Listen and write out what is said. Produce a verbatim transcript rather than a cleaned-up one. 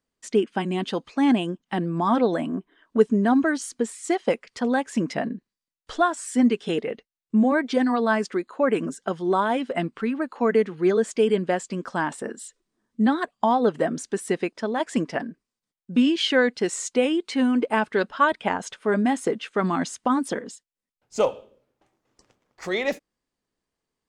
state financial planning and modeling with numbers specific to Lexington, plus syndicated, more generalized recordings of live and pre-recorded real estate investing classes, not all of them specific to Lexington. Be sure to stay tuned after the podcast for a message from our sponsors. So, creative